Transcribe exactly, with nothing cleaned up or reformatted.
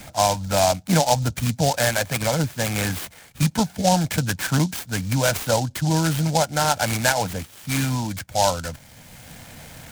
of the, you know, of the people. And I think another thing is he performed to the troops, the U S O tours and whatnot. I mean, that was a huge part of